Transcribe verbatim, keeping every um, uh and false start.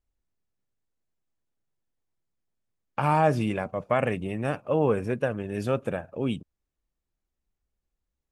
Ah, sí, la papa rellena. Oh, ese también es otra. Uy,